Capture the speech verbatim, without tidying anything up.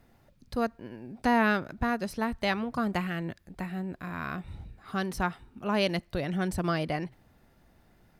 Tämä päätös lähteä mukaan tähän, tähän ää, Hansa, laajennettujen Hansa-maiden